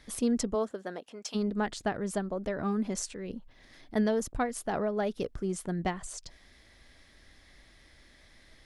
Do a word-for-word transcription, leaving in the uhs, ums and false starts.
seemed to both of them it contained much that resembled their own history, and those parts that were like it pleased them best.